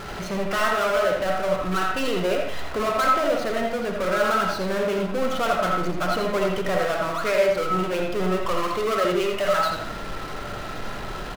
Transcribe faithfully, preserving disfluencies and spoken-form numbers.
presentar la obra de teatro Matilde como parte de los eventos del Programa Nacional de Impulso a la Participación Política de las Mujeres dos mil veintiuno y con motivo del Día Internacional